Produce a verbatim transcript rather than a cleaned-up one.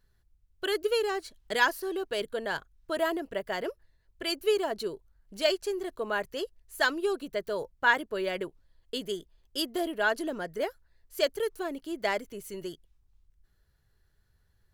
పృథ్వీరాజ్ రాసోలో పేర్కొన్న పురాణం ప్రకారం, పృథ్వీరాజు జైచంద్ర కుమార్తె సంయోగితతో పారిపోయాడు, ఇది ఇద్దరు రాజుల మధ్య శత్రుత్వానికి దారితీసింది.